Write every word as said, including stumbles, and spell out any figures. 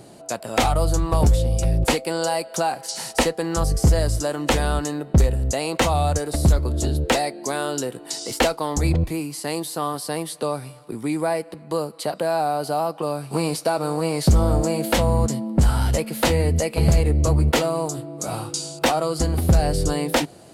Got the autos in motion, yeah, ticking like clocks. Sipping on success, let them drown in the bitter. They ain't part of the circle, just background litter. They stuck on repeat, same song, same story. We rewrite the book, chapter ours, all glory. We ain't stopping, we ain't slowing, we ain't folding. Nah, they can fear it, they can hate it, but we glowing. Raw, autos in the fast lane.